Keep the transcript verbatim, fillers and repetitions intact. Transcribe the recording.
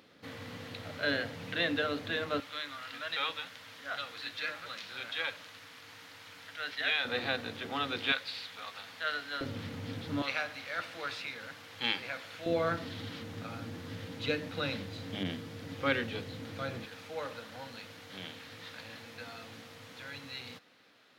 Uh, train, there was train was going on. Many people, yeah. No, it was a jet plane. It was a jet. It was jet? Yeah, they had the, one of the jets fell down. That is just small. They had the Air Force here. Mm. They have four uh, jet planes. Mm. Fighter jets. Fighter jets. Four of them only. Mm. And um, during the